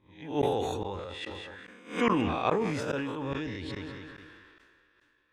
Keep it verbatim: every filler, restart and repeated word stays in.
ও আরো বিস্তারিতভাবে দেখি।